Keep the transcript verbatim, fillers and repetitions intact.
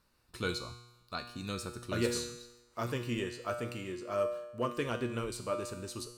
closer. Like, he knows how to close uh, yes. films. I think he is. I think he is. Uh, one thing I did notice about this, and this was